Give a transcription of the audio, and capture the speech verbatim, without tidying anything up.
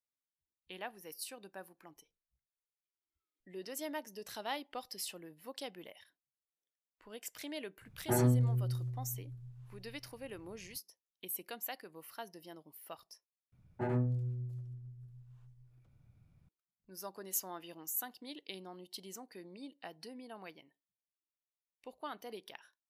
Et là, vous êtes sûr de ne pas vous planter. Le deuxième axe de travail porte sur le vocabulaire. Pour exprimer le plus précisément votre pensée, vous devez trouver le mot juste, et c'est comme ça que vos phrases deviendront fortes. Nous en connaissons environ cinq mille et n'en utilisons que mille à deux mille en moyenne. Pourquoi un tel écart?